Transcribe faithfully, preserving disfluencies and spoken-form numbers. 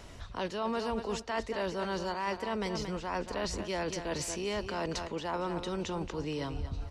Els homes a un costat i les dones a l'altre, menys nosaltres i els Garcia, que ens posàvem junts on podíem.